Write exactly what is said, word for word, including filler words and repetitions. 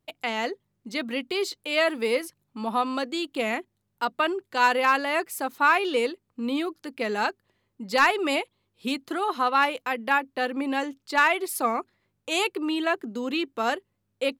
oil जे British Airways मोहम्मदीकेँ अपन कार्यालयक सफाई लेल नियुक्त कयलक, जाहिमे हीथ्रो हवाई अड्डा टर्मिनल चारि सँ एक मीलक दूरी पर